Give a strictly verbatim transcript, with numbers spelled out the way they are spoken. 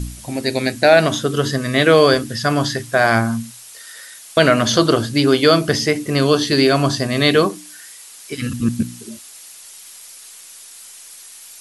Como te comentaba, nosotros en enero empezamos esta... Bueno, nosotros, digo yo, empecé este negocio, digamos, en enero. En-